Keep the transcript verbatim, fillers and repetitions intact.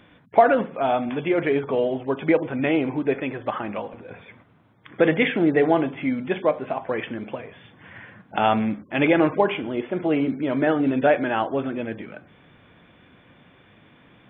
Part of um, the D O J's goals were to be able to name who they think is behind all of this. But additionally, they wanted to disrupt this operation in place. Um, and again, unfortunately, simply you know, mailing an indictment out wasn't going to do it.